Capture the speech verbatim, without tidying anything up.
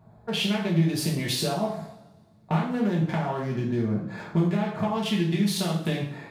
First, you're not going to do this in yourself. I'm going to empower you to do it. When God calls you to do something,